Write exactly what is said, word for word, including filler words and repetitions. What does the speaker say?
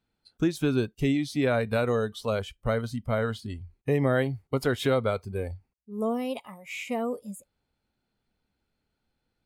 Please visit kuci.org slash privacy piracy. Hey, Mari, what's our show about today? Lloyd, our show is